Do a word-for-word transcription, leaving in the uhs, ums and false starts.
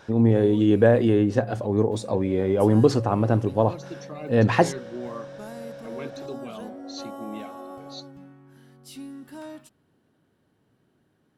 يقوم ي يبا يسقّف أو يرقص أو ي أو ينبسط عامةً في الفرح. Once the tribe آآ باحس declared war, I went to the well seeking the alchemist.